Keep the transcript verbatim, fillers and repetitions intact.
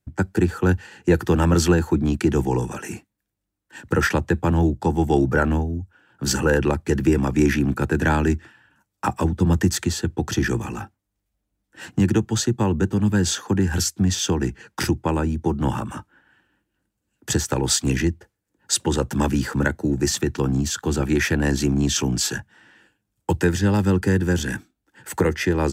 tak rychle, jak to namrzlé chodníky dovolovaly. Prošla tepanou kovovou branou, vzhlédla ke dvěma věžím katedrály a automaticky se pokřižovala. Někdo posypal betonové schody hrstmi soli, křupala jí pod nohama. Přestalo sněžit, zpoza tmavých mraků vysvětlo nízko zavěšené zimní slunce. Otevřela velké dveře, vkročila